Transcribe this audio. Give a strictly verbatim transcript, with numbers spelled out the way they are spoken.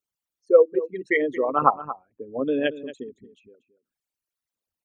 So Michigan fans are on a high. They won the national championship.